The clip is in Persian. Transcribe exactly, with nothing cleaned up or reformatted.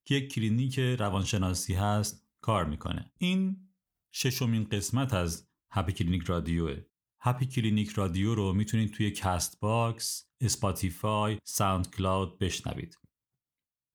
که یک کلینیک روانشناسی هست کار میکنه. این ششمین قسمت از هپی کلینیک رادیوه. هپی کلینیک رادیو رو میتونید توی کست باکس، اسپاتیفای، ساوند کلاود بشنوید.